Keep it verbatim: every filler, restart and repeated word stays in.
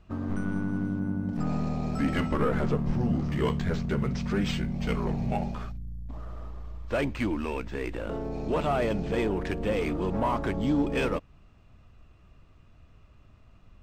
The Emperor has approved your test demonstration, General Monk. Thank you, Lord Vader. What I unveil today will mark a new era.